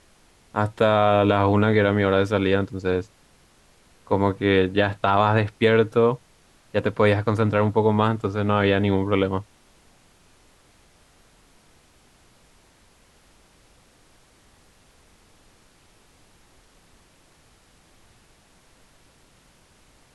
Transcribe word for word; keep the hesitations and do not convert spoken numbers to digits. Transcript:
hasta las una que era mi hora de salida, entonces como que ya estabas despierto, ya te podías concentrar un poco más, entonces no había ningún problema.